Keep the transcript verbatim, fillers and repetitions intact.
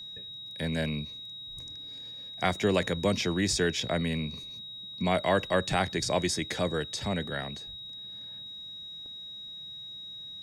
And then after like a bunch of research, I mean, my our, our tactics obviously cover a ton of ground.